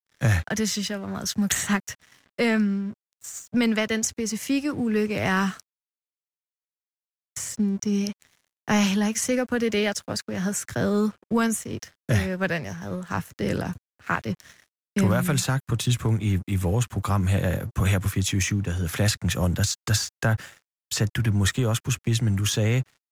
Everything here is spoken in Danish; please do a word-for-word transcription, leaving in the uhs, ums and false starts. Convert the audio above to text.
Ja. Og det synes jeg var meget smukt sagt. Øhm, men hvad den specifikke ulykke er, sådan det er jeg heller ikke sikker på, det er det, jeg tror sgu, jeg havde skrevet, uanset ja. øh, hvordan jeg havde haft det, eller har det. Du har i hvert fald sagt på et tidspunkt i, i vores program her på, her på fireogtyve syv, der hedder Flaskens Ånd, der, der, der satte du det måske også på spids, men du sagde,